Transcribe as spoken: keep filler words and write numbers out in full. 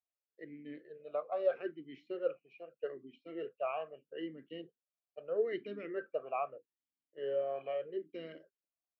إن إن لو أي حد بيشتغل في شركة أو بيشتغل كعامل في أي مكان، إن هو يتابع مكتب العمل، آآ لإن أنت